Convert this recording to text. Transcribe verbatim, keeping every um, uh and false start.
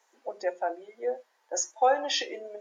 und der Familie das polnische Innenministerium